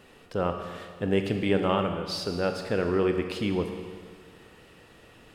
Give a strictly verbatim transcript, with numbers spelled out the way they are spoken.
Uh, and they can be anonymous, and that's kind of really the key with